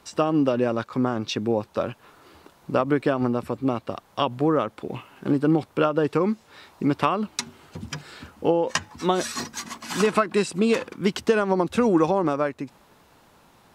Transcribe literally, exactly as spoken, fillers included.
standard i alla Comanche-båtar. Där brukar jag använda för att mäta abborrar på. En liten måttbräda i tum i metall. Och man, det är faktiskt mer viktigare än vad man tror att ha de här verktyg,